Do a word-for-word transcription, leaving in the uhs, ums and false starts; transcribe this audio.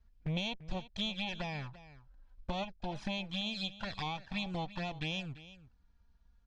मैं थकी गेदा, पर तुसें गी इक आखरी मौका देङ।